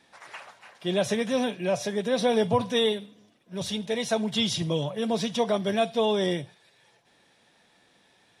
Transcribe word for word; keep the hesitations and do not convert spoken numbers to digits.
que la Secretaría, la Secretaría Nacional del Deporte nos interesa muchísimo. Hemos hecho campeonato de